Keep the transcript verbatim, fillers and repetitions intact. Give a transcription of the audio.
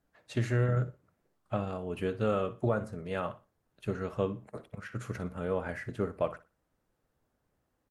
其实，呃，我觉得不管怎么样，就是和同事处成朋友，还是就是保持。